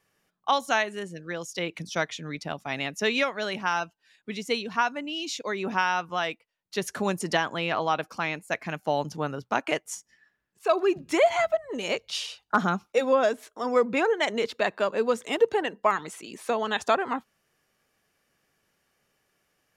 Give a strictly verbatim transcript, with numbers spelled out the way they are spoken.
all sizes in real estate, construction, retail, finance. So you don't really have, would you say you have a niche, or you have like just coincidentally a lot of clients that kind of fall into one of those buckets? So we did have a niche. Uh-huh. It was, when we're building that niche back up, it was independent pharmacies. So when I started my